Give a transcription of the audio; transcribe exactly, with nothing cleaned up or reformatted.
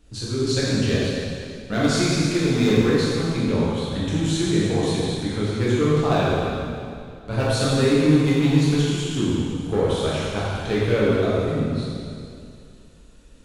Cebu the second jest. Ramesses has given me a brace of hunting dogs and two Syrian horses because he has grown tired of them. Perhaps someday he will give me his mistress too. Of course, I shall have to take her with other things.